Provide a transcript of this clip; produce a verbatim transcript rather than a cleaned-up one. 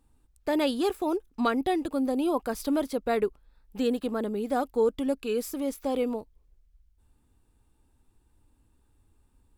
తన year phone మంటంటుకుందని ఓ customer చెప్పాడు. దీనికి మన మీద కోర్టులో కేసు వేస్తారేమో.